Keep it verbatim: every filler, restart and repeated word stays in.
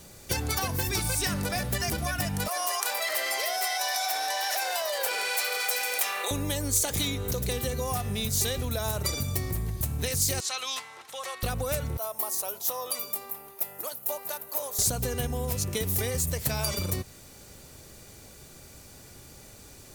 Oficialmente cuarentón. Un mensajito que llegó a mi celular decía salud por otra vuelta más al sol. No es poca cosa, tenemos que festejar.